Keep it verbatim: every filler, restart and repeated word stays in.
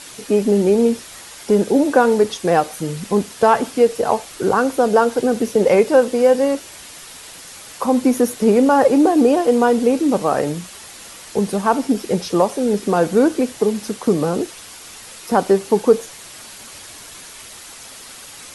begegnen, nämlich den Umgang mit Schmerzen. Und da ich jetzt ja auch langsam, langsam ein bisschen älter werde, kommt dieses Thema immer mehr in mein Leben rein. Und so habe ich mich entschlossen, mich mal wirklich darum zu kümmern. Ich hatte vor kurzem